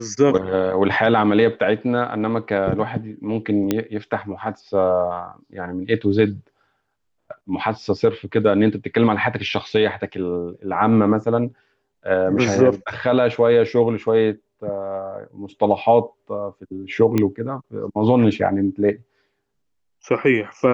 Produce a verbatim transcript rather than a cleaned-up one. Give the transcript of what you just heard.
بالظبط. و- والحياة العملية بتاعتنا، انما كالواحد ممكن ي- يفتح محادثة يعني من A to Z، محادثة صرف كده، ان انت بتتكلم عن حياتك الشخصية، حياتك ال- العامة مثلا. آه، مش بالظبط. هيدخلها شوية شغل، شوية آه، مصطلحات آه، في الشغل وكده، ما اظنش يعني تلاقي. صحيح.